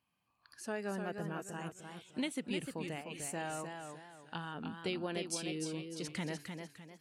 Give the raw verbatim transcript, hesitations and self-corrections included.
So I go so and let them outside. outside. And it's a beautiful, it's a beautiful day. day. So um, um, they wanted they to, to just kind of, kind of